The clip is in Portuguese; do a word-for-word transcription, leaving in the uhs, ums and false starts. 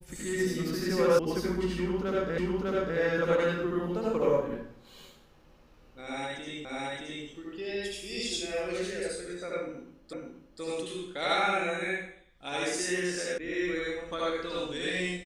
fiquei assim, não sei se eu, ou se eu continuo tra ultra, é, trabalhando por conta própria. Ah, entendi. Ah, entendi. Porque é difícil, né? Hoje as coisas estão tudo caras, né? Aí você recebe, não paga tão bem.